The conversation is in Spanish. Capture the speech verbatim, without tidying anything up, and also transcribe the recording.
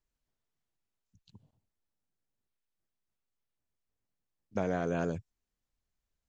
Dale, dale, dale.